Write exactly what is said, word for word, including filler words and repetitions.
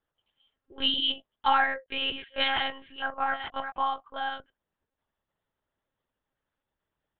We are big fans of our football club.